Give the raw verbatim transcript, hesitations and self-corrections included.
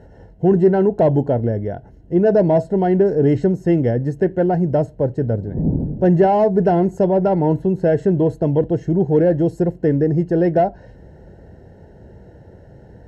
हुण जिन्हां नूं काबू कर लिया गया। इन्हां दा मास्टरमाइंड रेशम सिंह है, जिस ते पहलां ही दस परचे दर्ज ने। पंजाब विधान सभा का मॉनसून सैशन दो सितंबर तो शुरू हो रहा, जो सिर्फ तीन दिन ही चलेगा।